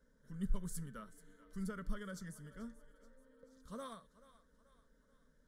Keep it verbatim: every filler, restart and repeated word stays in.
군림하고 있습니다. 군사를 파견하시겠습니까? 가라!